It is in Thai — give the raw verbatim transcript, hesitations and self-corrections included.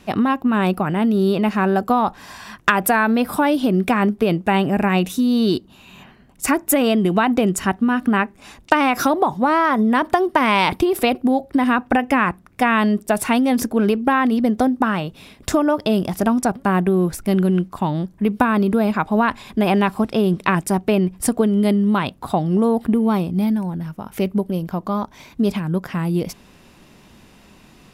มากมายก่อนหน้านี้นะคะแล้วก็อาจจะไม่ค่อยเห็นการเปลี่ยนแปลงอะไรที่ชัดเจนหรือว่าเด่นชัดมากนักแต่เขาบอกว่านับตั้งแต่ที่ Facebook นะคะประกาศการจะใช้เงินสกุล Libra นี้เป็นต้นไปทั่วโลกเองอาจจะต้องจับตาดูเงินเงินของ Libra นี้ด้วยค่ะเพราะว่าในอนาคตเองอาจจะเป็นสกุลเงินใหม่ของโลกด้วยแน่นอนนะคะเพราะ Facebook เองเขาก็มีฐานลูกค้าเยอะ